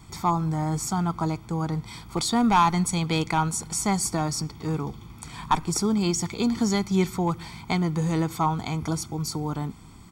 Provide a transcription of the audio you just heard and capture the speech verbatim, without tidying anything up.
van de zonnecollectoren voor zwembaden zijn bijkans zesduizend euro. Arkizoen heeft zich ingezet hiervoor en met behulp van enkele sponsoren